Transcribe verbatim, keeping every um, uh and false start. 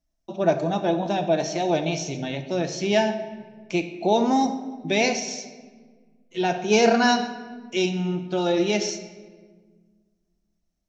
Por acá una pregunta me parecía buenísima y esto decía que ¿cómo ves la Tierra dentro de diez